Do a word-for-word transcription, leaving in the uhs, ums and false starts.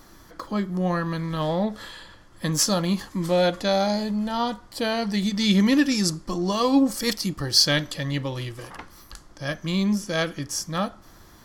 quite warm and all, and sunny, but uh, not, uh, the, the humidity is below fifty percent, can you believe it? That means that it's not